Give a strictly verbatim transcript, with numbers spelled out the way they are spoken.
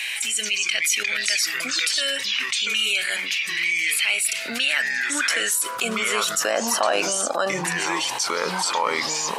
Diese Meditation, das gute Mehren, das heißt, mehr Gutes in sich zu erzeugen und in sich zu erzeugen